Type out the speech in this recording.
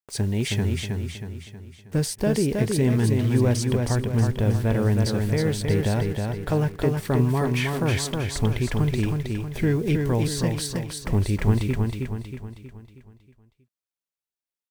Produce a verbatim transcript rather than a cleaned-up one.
The study examined U S Department of Veterans Affairs data collected from March first, twenty twenty through April sixth, twenty twenty.